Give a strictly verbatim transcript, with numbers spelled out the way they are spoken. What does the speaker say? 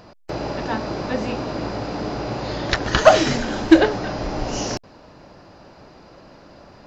Attends, vas-y.